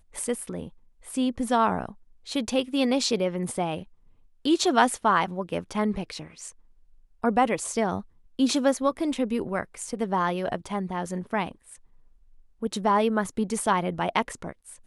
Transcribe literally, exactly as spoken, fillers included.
Cicely C. Pizarro, should take the initiative and say, each of us five will give ten pictures. Or better still, each of us will contribute works to the value of ten thousand francs, which value must be decided by experts.